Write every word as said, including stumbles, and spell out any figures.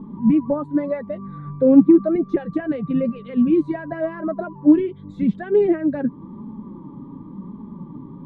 big boss में गए थे तो उनकी उतनी चर्चा नहीं थी, लेकिन एल्विश यादव यार मतलब पूरी सिस्टम ही हैंग कर